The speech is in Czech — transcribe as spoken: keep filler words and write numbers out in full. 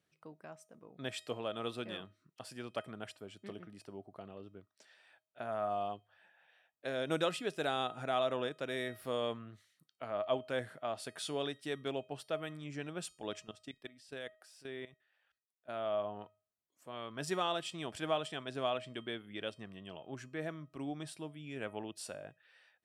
kouká s tebou. Než tohle, no rozhodně. Jo. Asi tě to tak nenaštve, že tolik mm-mm. lidí s tebou kouká na lesby. Uh, no další věc, která hrála roli tady v um, autech a sexualitě, bylo postavení žen ve společnosti, který se jaksi uh, v meziváleční, předváleční a meziváleční době výrazně měnilo. Už během průmyslové revoluce